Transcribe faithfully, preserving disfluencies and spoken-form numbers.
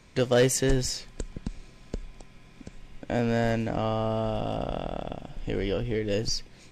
devices, and then uh, here we go. Here it is.